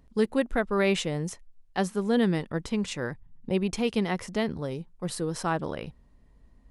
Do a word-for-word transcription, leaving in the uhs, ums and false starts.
Liquid preparations, as the liniment or tincture, may be taken accidentally or suicidally.